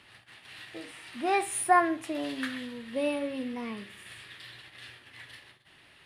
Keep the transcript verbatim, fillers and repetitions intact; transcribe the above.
Is this something very nice?